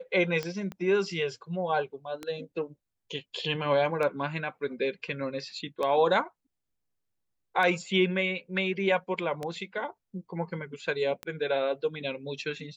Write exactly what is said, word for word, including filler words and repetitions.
En ese sentido, si es como algo más lento, que, que me voy a demorar más en aprender, que no necesito ahora, ahí sí me, me iría por la música, como que me gustaría aprender a dominar muchos